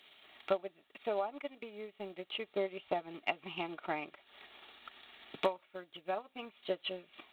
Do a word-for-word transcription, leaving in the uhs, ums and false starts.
But with, so I'm going to be using the two thirty-seven as a hand crank, both for developing stitches